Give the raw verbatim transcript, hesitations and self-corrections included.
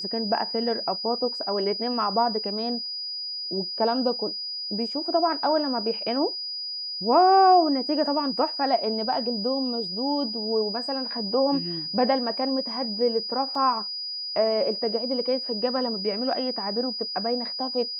اذا كان بقى فيلر او بوتوكس او الاتنين مع بعض كمان والكلام ده كله. بيشوفوا طبعا اول لما بيحقنوا واو النتيجة طبعا تحفة، لان بقى جلدهم مشدود ومثلا خدهم مم. بدل ما كان متهدل اترفع، آه التجاعيد اللي كانت في الجبهة لما بيعملوا اي تعابير وبتبقى باينة اختفت.